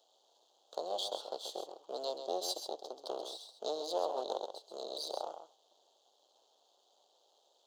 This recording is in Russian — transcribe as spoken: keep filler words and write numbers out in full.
Конечно хочу. Меня бесит этот дождь. Нельзя гулять, нельзя.